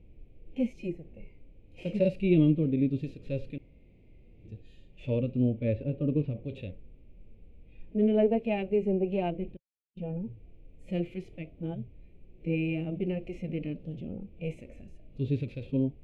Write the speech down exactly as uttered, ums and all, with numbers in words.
किस चीज़ उत्ते सक्सैस की है मैम तुहाडे लई तुसीं सक्सैस कि शौहरत नूं पैसा तुहाडे कोल सब कुछ है मैनूं लगदा कि आपदी जिंदगी आपदे जाना सैल्फ रिस्पैक्ट नाल ते बिना किसी दे डर तो जाना ये सक्सैस तुसीं सक्सैसफुल हो